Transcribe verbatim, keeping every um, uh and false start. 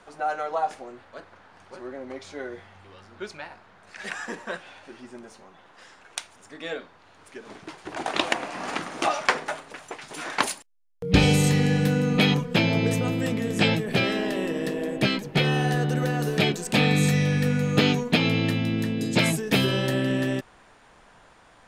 was not in our last one. What? what? So we're gonna make sure. He wasn't. Who's Matt? That he's in this one. Let's go get him. Let's get him. Ah.